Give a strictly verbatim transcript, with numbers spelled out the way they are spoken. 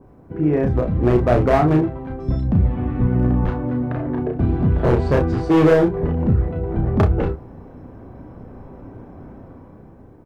P S made by Garmin. So set to zero.